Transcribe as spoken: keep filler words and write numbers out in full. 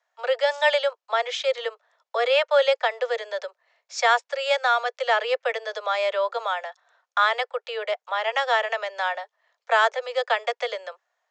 മൃഗങ്ങളിലും മനുഷ്യരിലും ഒരേപോലെ കണ്ടുവരുന്നതും ശാസ്ത്രീയ നാമത്തിൽ അറിയപ്പെടുന്നതുമായ രോഗമാണ് ആനക്കുട്ടിയുടെ മരണകാരണമെന്നാണ് പ്രാഥമിക കണ്ടെത്തലെന്നും